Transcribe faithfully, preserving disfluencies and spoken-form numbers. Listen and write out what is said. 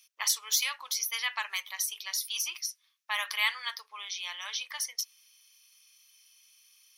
La solució consisteix a permetre cicles físics, però creant una topologia lògica sense